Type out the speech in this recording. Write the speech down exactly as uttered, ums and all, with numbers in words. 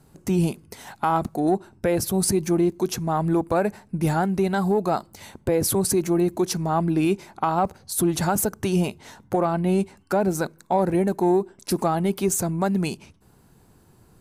हैं। आपको पैसों से जुड़े कुछ मामलों पर ध्यान देना होगा। पैसों से जुड़े कुछ मामले आप सुलझा सकती हैं। पुराने कर्ज और ऋण को चुकाने के संबंध में